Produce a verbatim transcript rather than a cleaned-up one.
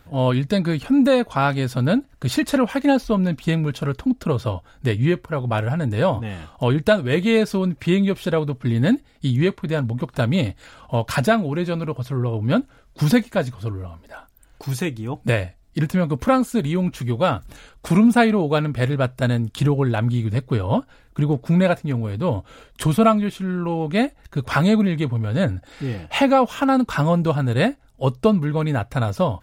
어, 일단 그 현대 과학에서는 그 실체를 확인할 수 없는 비행 물체를 통틀어서 네, 유에프오라고 말을 하는데요. 네. 어, 일단 외계에서 온 비행기 없이라고도 불리는 이 유에프오에 대한 목격담이 어, 가장 오래전으로 거슬러 올라오면 구 세기까지 거슬러 올라갑니다. 구 세기요? 네. 이를테면 그 프랑스 리옹 주교가 구름 사이로 오가는 배를 봤다는 기록을 남기기도 했고요. 그리고 국내 같은 경우에도 조선왕조실록의 그 광해군 일기에 보면은 예. 해가 환한 광원도 하늘에 어떤 물건이 나타나서